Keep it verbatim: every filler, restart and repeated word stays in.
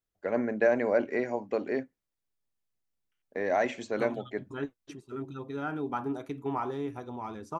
كلام من ده يعني، وقال ايه هفضل ايه, إيه عايش في سلام بالظبط، وكده. عايش في سلام كده وكده يعني، وبعدين اكيد جم عليه هجموا عليه، صح؟